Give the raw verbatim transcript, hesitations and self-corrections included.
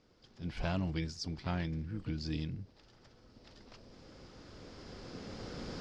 Entfernung wenigstens so einen kleinen Hügel sehen.